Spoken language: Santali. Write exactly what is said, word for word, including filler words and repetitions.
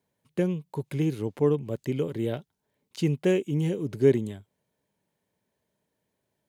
ᱢᱤᱫᱴᱟᱝ ᱠᱩᱠᱞᱤ ᱨᱚᱯᱚᱲ ᱵᱟᱹᱛᱤᱞᱚᱜ ᱨᱮᱭᱟᱜ ᱪᱤᱱᱛᱟᱹ ᱤᱧᱮ ᱩᱫᱽᱜᱟᱹᱨᱤᱧᱟ ᱾